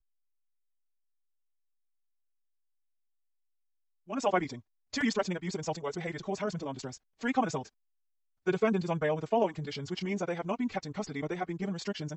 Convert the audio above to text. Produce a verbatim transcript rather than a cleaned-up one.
One, assault by beating. Two, use threatening, abusive, insulting words, behavior to cause harassment, alarm, distress. Three, common assault. The defendant is on bail with the following conditions, which means that they have not been kept in custody, but they have been given restrictions and